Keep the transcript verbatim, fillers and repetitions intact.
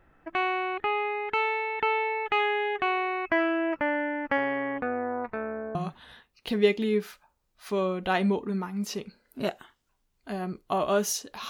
Og kan virkelig f- få dig i mål med mange ting. Ja. Um, og også